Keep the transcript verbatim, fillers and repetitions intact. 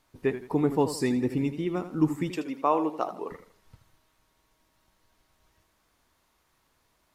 come fosse in definitiva l'ufficio di Paolo Tabor.